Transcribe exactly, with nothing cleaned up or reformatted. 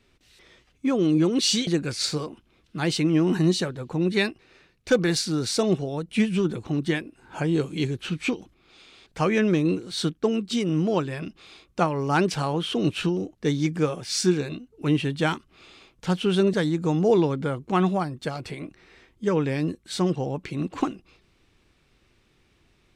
用容器这个词来形容很小的空间，特别是生活居住的空间，还有一个出处。陶渊明是东晋末年到南朝宋初的一个诗人文学家，他出生在一个没落的官宦家庭，幼年生活贫困。